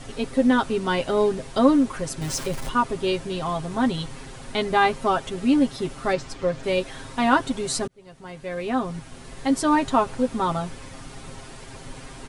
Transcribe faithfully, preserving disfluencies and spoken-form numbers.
it could not be my own, own Christmas if Papa gave me all the money, and I thought to really keep Christ's birthday, I ought to do something of my very own, and so I talked with Mama.